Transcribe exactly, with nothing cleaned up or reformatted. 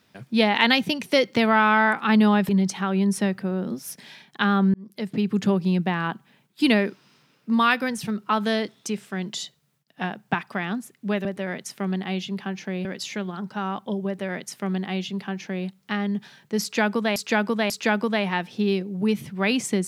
Yeah. yeah, and I think that there are, I know I've in Italian circles um, of people talking about, you know, migrants from other different uh, backgrounds, whether, whether it's from an Asian country or it's Sri Lanka or whether it's from an Asian country, and the struggle they struggle they struggle they have here with racism